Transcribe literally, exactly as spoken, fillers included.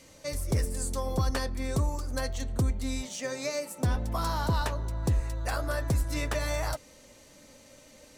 Если снова наберу, значит в груди еще есть напал. Дома без тебя я